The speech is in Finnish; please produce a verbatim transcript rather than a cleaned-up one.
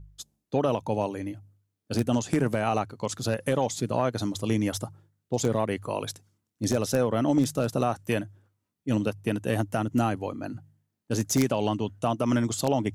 Todella kova linja. Ja siitä nousi hirveä äläkkä, koska se erosi siitä aikaisemmasta linjasta tosi radikaalisti. Niin siellä seurojen omistajista lähtien ilmoitettiin, että eihän tämä nyt näin voi mennä. Ja sitten siitä ollaan tullut, tämä on tämmöinen niin kuin salonki